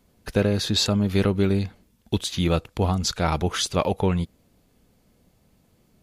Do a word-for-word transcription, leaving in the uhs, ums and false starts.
které si sami vyrobili, uctívat pohanská božstva okolní.